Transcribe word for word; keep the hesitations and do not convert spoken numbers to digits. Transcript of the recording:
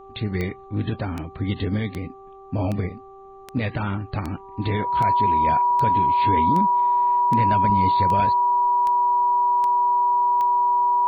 这位为了当不一这么个毛病，那当当这卡住了呀，各种原因，那那么你是吧？